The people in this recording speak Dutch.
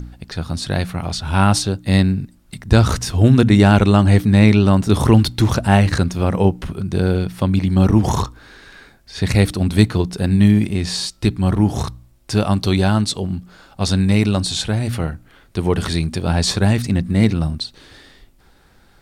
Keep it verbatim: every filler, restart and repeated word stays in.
Ik zag een schrijver als Haase en ik dacht, honderden jaren lang heeft Nederland de grond toegeëigend waarop de familie Maroeg zich heeft ontwikkeld. En nu is Tip Maroeg te Antilliaans om als een Nederlandse schrijver te worden gezien, terwijl hij schrijft in het Nederlands.